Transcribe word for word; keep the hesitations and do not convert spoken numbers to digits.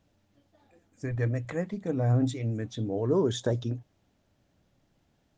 The Democratic Alliance in Mtshimolo is taking